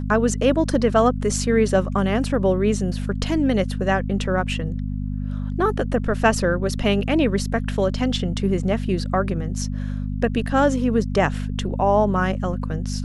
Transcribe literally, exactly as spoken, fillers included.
I was able to develop this series of unanswerable reasons for ten minutes without interruption. Not that the professor was paying any respectful attention to his nephew's arguments, but because he was deaf to all my eloquence.